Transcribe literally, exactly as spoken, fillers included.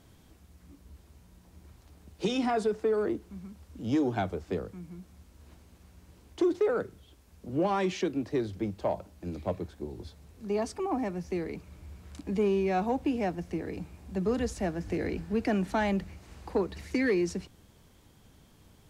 He has a theory, mm-hmm. you have a theory. Mm-hmm. Two theories. Why shouldn't his be taught in the public schools? The Eskimo have a theory. The uh, Hopi have a theory. The Buddhists have a theory. We can find, quote, theories if